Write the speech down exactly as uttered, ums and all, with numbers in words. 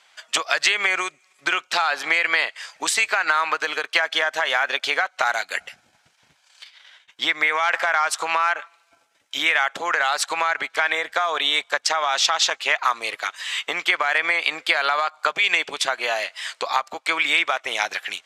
जो अजय मेरू दुर्ग था अजमेर में, उसी का नाम बदलकर क्या किया था, याद रखिएगा, तारागढ़। ये मेवाड़ का राजकुमार, ये राठौड़ राजकुमार बीकानेर का, और ये कच्छावा शासक है आमेर का। इनके बारे में इनके अलावा कभी नहीं पूछा गया है, तो आपको केवल यही बातें याद रखनी।